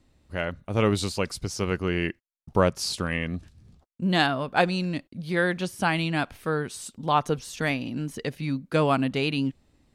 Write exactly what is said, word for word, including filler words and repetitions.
Okay. I thought it was just like specifically Brett's strain. No, I mean, you're just signing up for lots of strains if you go on a dating.